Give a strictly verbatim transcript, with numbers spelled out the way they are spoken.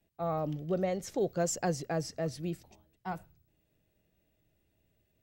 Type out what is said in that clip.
um, women's focus, as, as, as we've uh,